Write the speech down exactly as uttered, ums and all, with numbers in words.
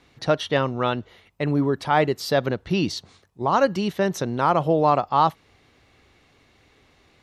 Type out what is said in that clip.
touchdown run, and we were tied at seven apiece. A lot of defense and not a whole lot of offense.